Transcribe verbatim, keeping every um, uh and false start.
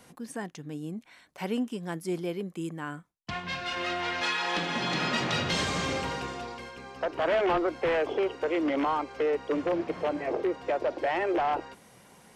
kusan tumayin 다른 기 nganzu lerim dina. 다른 nganzu te sis pari miman te tunjum ki thone sis kya sa ban la